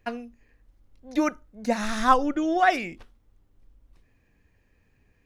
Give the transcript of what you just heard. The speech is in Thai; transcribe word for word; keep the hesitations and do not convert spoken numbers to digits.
ยังหยุดยาวด้วย